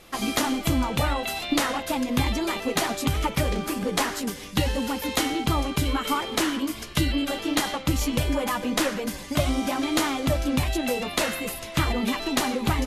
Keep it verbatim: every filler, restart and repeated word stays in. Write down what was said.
You come into my world, now I can't imagine life without you. I couldn't breathe without you. You're the one to keep me going, keep my heart beating, keep me looking up, appreciate what I've been given. Laying down at night, looking at your little faces. I don't have to wonder, I